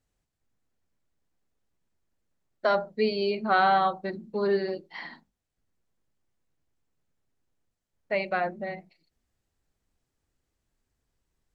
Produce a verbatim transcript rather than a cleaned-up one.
तब भी। हाँ बिल्कुल। सही बात है।